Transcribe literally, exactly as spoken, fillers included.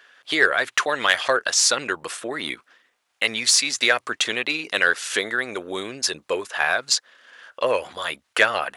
Here, I've torn my heart asunder before you, and you seize the opportunity and are fingering the wounds in both halves? Oh, my God,